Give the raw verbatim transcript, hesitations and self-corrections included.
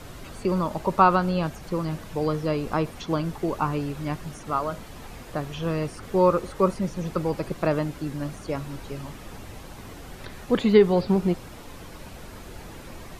silno okopávaný a cítil nejakú bolesť aj, aj v členku, aj v nejakom svale. Takže skôr, skôr si myslím, že to bolo také preventívne stiahnutie ho. Určite by bol smutný,